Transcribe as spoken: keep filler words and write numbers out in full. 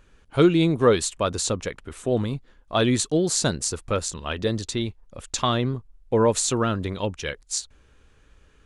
Wholly engrossed by the subject before me, I lose all sense of personal identity, of time, or of surrounding objects.